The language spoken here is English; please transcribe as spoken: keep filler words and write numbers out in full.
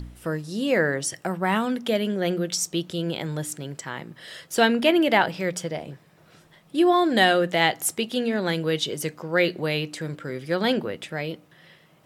for years around getting language speaking and listening time, so I'm getting it out here today. You all know that speaking your language is a great way to improve your language, right?